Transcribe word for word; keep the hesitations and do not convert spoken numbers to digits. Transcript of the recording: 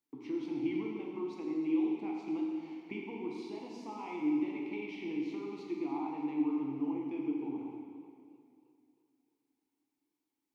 And he remembers that in the Old Testament, people were set aside in dedication and service to God, and they were anointed with oil.